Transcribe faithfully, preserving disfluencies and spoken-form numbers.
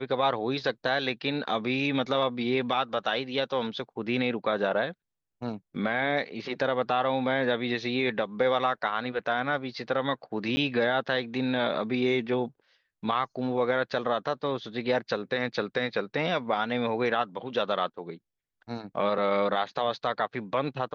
कभी कभार हो ही सकता है, लेकिन अभी मतलब अब ये बात बता ही दिया तो हमसे खुद ही नहीं रुका जा रहा है। हम्म। मैं इसी तरह बता रहा हूँ, मैं अभी जैसे ये डब्बे वाला कहानी बताया ना, अभी इसी तरह मैं खुद ही गया था एक दिन। अभी ये जो महाकुंभ वगैरह चल रहा था तो सोचे कि यार चलते हैं चलते हैं चलते हैं। अब आने में हो गई रात, बहुत ज्यादा रात हो गई। हम्म। और अ, रास्ता वास्ता काफी बंद था।